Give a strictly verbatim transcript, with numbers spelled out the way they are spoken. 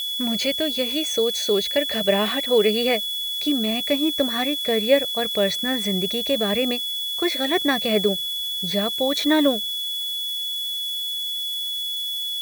मुझे तो यही सोच सोचकर घबराहट हो रही है कि मैं कहीं तुम्हारे करियर और पर्सनल ज़िंदगी के बारे में कुछ गलत ना कह दूँ या पूछ ना लूँ।